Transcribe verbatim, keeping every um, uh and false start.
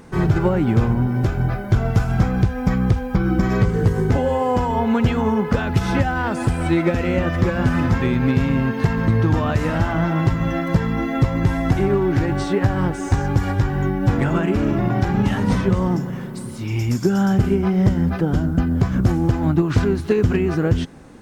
вдвоем. Помню, как сейчас сигаретка дымит твоя, и уже час говорим ни о чем. Сигарета, о, душистый призрачный.